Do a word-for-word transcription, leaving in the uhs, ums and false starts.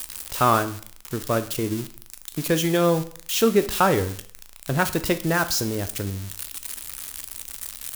"Time," replied Katy, "because you know she'll get tired and have to take naps in the afternoon."